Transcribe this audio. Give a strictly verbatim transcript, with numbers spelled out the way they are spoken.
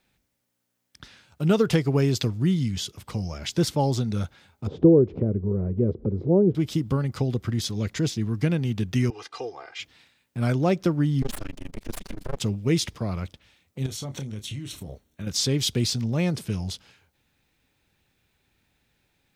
Another takeaway is the reuse of coal ash. This falls into a storage category, I guess, but as long as we keep burning coal to produce electricity, we're going to need to deal with coal ash. And I like the reuse idea because it converts a waste product into something that's useful, and it saves space in landfills.